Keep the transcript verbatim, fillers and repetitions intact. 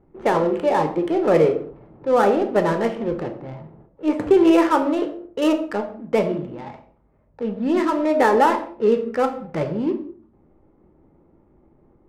चावल के आटे के वड़े। तो आइए बनाना शुरू करते हैं। इसके लिए हमने एक कप दही लिया है, तो ये हमने डाला एक कप दही।